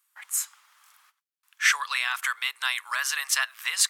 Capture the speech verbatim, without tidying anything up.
Shortly after midnight, residents at this